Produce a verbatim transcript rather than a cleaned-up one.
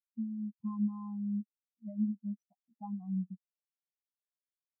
Hm, paar Mal, wenn ich das dann eigentlich